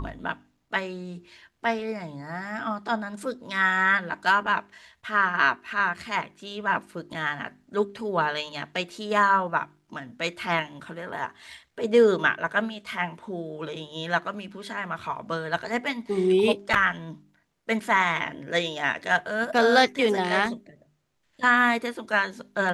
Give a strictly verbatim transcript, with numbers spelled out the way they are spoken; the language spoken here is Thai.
เหมือนแบบไปไปอย่างเงี้ยอ๋อตอนนั้นฝึกงานแล้วก็แบบพาพาแขกที่แบบฝึกงานอะลูกทัวร์อะไรเงี้ยไปเที่ยวแบบเหมือนไปแทงเขาเรียกอะไรอะไปดื่มอะแล้วก็มีแทงพูลอะไรอย่างงี้แล้วก็มีผู้ชายมาขอเบอร์แล้วก็ได้เป็นอุ้ยคบกันเป็นแฟนอะไรอย่างเงี้ยก็เออก็เออเลิศเทศอยู่นะกาลสงกรานต์ใช่เทศกาลเออ